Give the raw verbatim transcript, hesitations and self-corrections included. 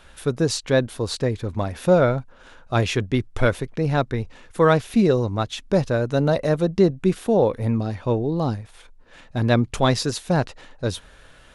for this dreadful state of my fur, I should be perfectly happy, for I feel much better than I ever did before in my whole life, and am twice as fat as